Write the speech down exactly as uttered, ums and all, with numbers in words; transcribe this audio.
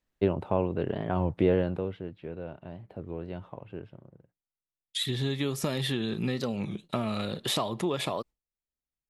这种套路的人，然后别人都是觉得，哎，他做了件好事什么的。其实就算是那种呃少多少